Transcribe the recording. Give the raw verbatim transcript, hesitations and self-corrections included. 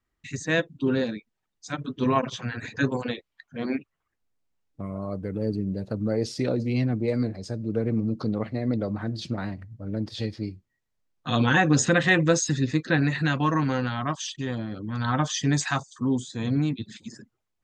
حساب دولاري، حساب بالدولار عشان هنحتاجه هناك. فاهمني؟ اه ده لازم ده. طب ما السي اي بي هنا بيعمل حساب دولاري، ما ممكن نروح نعمل لو محدش معاه، ولا انت شايف ايه؟ اه معاك، بس انا خايف بس في الفكره ان احنا بره ما نعرفش ما نعرفش نسحب فلوس، فاهمني، بالفيزا.